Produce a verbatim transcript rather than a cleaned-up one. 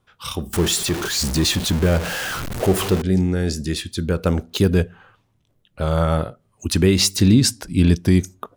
хвостик, здесь у тебя кофта длинная, здесь у тебя там кеды. А у тебя есть стилист или ты